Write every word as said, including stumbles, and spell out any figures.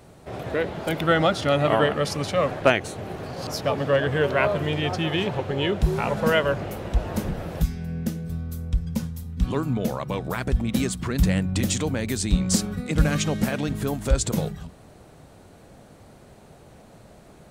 Great. Thank you very much, John. Have All a great right. rest of the show. Thanks. Scott McGregor here with Rapid Media T V, hoping you paddle forever. Learn more about Rapid Media's print and digital magazines, International Paddling Film Festival,